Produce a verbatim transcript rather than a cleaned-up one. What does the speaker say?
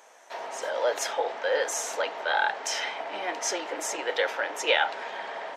So let's hold this like that, and so you can see the difference. Yeah,